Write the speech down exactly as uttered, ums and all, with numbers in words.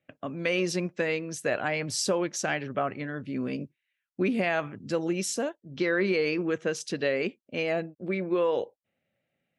amazing things that I am so excited about interviewing. We have Delisa Guerrier with us today, and we will